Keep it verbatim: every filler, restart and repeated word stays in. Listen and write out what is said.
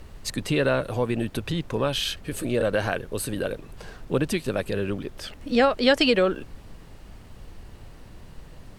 Diskutera, har vi en utopi på Mars? Hur fungerar det här? Och så vidare. Och det tyckte jag verkade roligt. Ja, jag tycker då